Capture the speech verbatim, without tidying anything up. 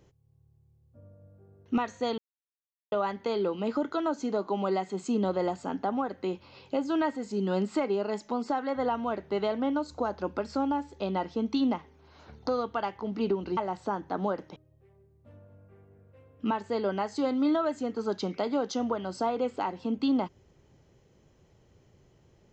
Marcelo Antelo, mejor conocido como el asesino de la Santa Muerte, es un asesino en serie responsable de la muerte de al menos cuatro personas en Argentina, todo para cumplir un ritual a la Santa Muerte. Marcelo nació en mil novecientos ochenta y ocho en Buenos Aires, Argentina.